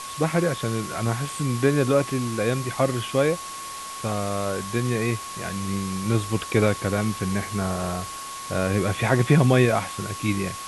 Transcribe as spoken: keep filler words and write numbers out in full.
بحري عشان ال- انا حاسس ان الدنيا دلوقتي الايام دي حر شويه، فالدنيا ايه يعني، نظبط كده كلام في ان احنا آه، يبقى في حاجه فيها ميه احسن اكيد يعني.